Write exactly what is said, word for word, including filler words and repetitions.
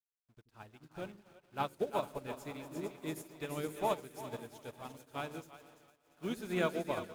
beteiligen können. Lars Rober von der C D U ist der neue Vorsitzende des Stephanuskreises. Grüße Sie, Herr Rober.